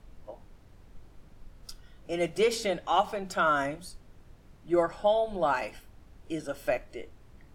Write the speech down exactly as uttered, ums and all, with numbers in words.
In addition, oftentimes your home life is affected